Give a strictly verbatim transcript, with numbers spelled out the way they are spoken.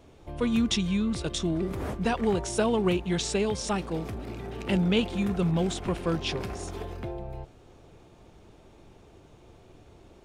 for you to use a tool that will accelerate your sales cycle and make you the most preferred choice.